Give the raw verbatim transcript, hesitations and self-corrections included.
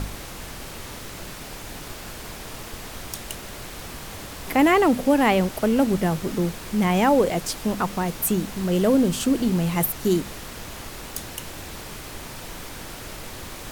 Ƙananan korayen ƙwallo guda huɗu na yawo a cikin akwati mai launin shuɗi mai haske.